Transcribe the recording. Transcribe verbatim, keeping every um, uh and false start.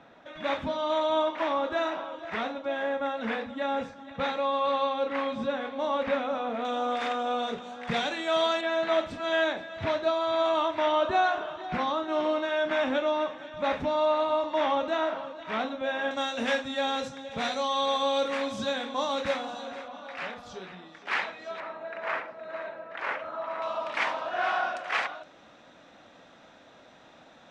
وفا مادر قلب من هدیه است برای روز مادر. دریای لطف خدا مادر، قانون مهر و وفا مادر، قلب من هدیه است برای روز مادر. حفظ شدی